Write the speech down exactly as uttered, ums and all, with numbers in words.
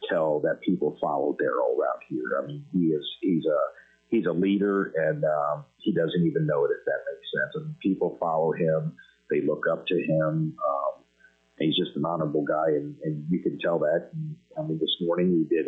tell that people follow Daryl around here. I mean, he is he's a he's a leader, and um, he doesn't even know it, if that makes sense. I mean, people follow him. They look up to him. Um, he's just an honorable guy, and, and you can tell that. And, I mean, this morning we did